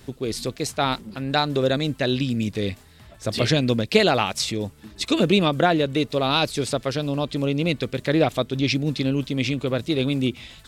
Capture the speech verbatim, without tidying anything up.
su questo, che sta andando veramente al limite, sta sì. facendo bene, che è la Lazio. Siccome prima Braglia ha detto la Lazio sta facendo un ottimo rendimento, e per carità ha fatto dieci punti nelle ultime cinque partite, quindi